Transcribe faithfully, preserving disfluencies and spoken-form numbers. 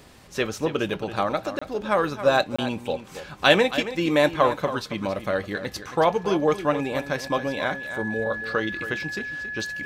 Save us a little bit of diplo power. Not that diplo power is that meaningful. I'm going to keep the manpower recovery speed modifier here. It's probably worth running the anti-smuggling act for more trade efficiency, just to keep